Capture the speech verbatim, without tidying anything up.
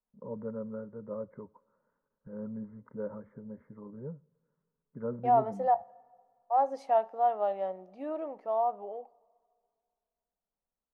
O dönemlerde daha çok e, müzikle haşır neşir oluyor. Biraz Ya mesela bazı şarkılar var yani. Diyorum ki abi o